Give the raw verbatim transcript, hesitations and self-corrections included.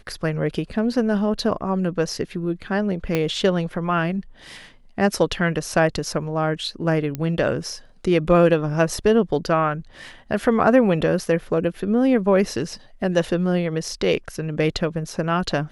explained Ricky. "Comes in the hotel omnibus if you would kindly pay a shilling for mine." Ansel turned aside to some large lighted windows, the abode of a hospitable dawn, and from other windows there floated familiar voices and the familiar mistakes in a Beethoven sonata.